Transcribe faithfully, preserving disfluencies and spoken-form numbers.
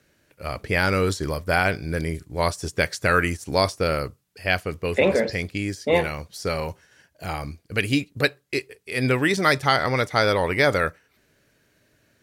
uh, pianos. He loved that. And then he lost his dexterity. He's lost a half of both Fingers. of his pinkies, yeah. you know, so, um, but he, but, it, and the reason I tie, I want to tie that all together,